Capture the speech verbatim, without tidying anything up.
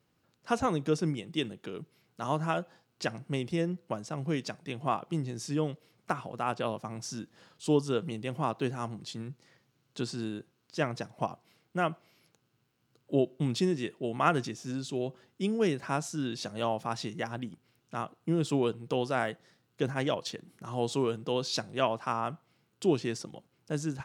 他唱的歌是缅甸的歌，然后他讲每天晚上会讲电话，并且是用大吼大叫的方式说着缅甸话对他母亲就是这样讲话。那我母亲的解我妈的解释是说，因为他是想要发泄压力，那因为所有人都在跟他要钱，然后所有人都想要他做些什么，但是他